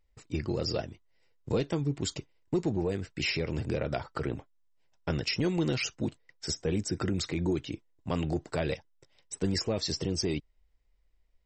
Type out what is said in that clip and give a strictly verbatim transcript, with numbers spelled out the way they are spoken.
их глазами. В этом выпуске мы побываем в пещерных городах Крыма. А начнем мы наш путь со столицы крымской готии Мангуб-Кале. Станислав Сестринцевич